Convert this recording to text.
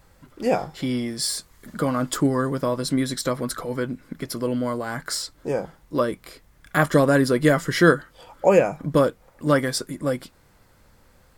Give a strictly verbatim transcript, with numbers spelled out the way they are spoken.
Yeah. He's going on tour with all this music stuff once COVID gets a little more lax. Yeah. Like, after all that, he's like, yeah, for sure. Oh, yeah. But, like I said, like,